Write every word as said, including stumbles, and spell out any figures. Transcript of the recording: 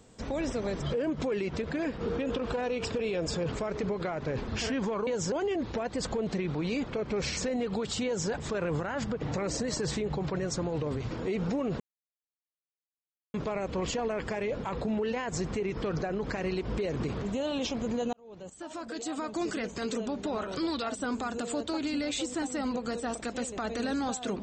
În politică, pentru că are experiență foarte bogată și Voronin poate să contribui, totuși să negocieze fără vrajbă, Transnistria să fie în componența Moldovei. E bun. Împăratul celor care acumulează teritorii, dar nu care le pierde. Să facă ceva concret pentru popor, nu doar să împartă fotoliile și să se îmbogățească pe spatele nostru.